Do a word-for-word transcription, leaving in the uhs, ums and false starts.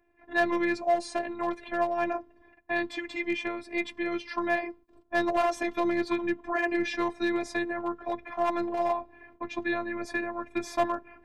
That movie is all set in North Carolina, and two T V shows, H B O's Treme, and the last thing filming is a new, brand new show for the U S A Network called Common Law, which will be on the U S A Network this summer.